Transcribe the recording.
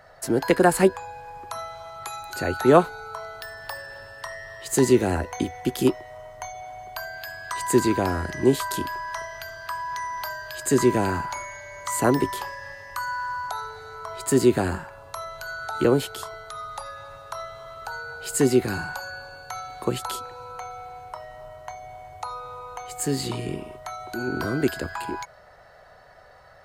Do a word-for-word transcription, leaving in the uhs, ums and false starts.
つむってください。じゃあ行くよ。羊が一匹、羊が二匹、羊が三匹、羊が四匹、羊が五匹。羊何匹だっけ？